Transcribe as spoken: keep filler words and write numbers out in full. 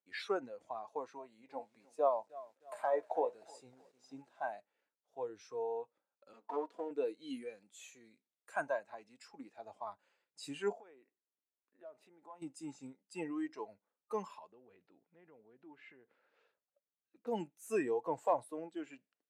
顺的话，或者说以一种比较开阔的心心态，或者说呃沟通的意愿去看待它以及处理它的话，其实会让亲密关系进行进入一种更好的维度，那种维度是更自由更放松，就是